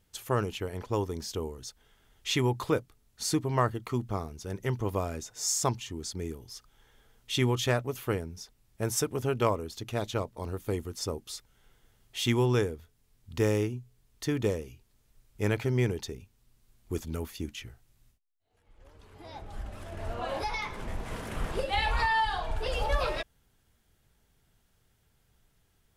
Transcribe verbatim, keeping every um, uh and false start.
furniture and clothing stores. She will clip supermarket coupons and improvise sumptuous meals. She will chat with friends and sit with her daughters to catch up on her favorite soaps. She will live day to day in a community with no future.